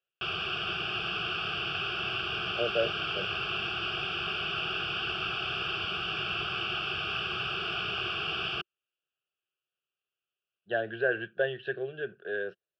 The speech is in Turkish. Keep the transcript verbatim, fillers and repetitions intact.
Okay. Yani güzel, rütben yüksek olunca, eee